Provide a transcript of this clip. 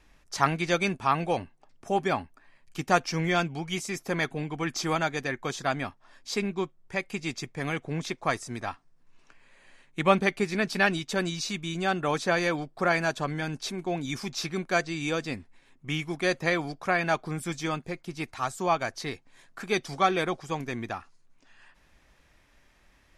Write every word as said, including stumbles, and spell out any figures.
장기적인 방공, 포병, 기타 중요한 무기 시스템의 공급을 지원하게 될 것이라며 신구 패키지 집행을 공식화했습니다. 이번 패키지는 지난 이천이십이 년 러시아의 우크라이나 전면 침공 이후 지금까지 이어진 미국의 대우크라이나 군수 지원 패키지 다수와 같이 크게 두 갈래로 구성됩니다.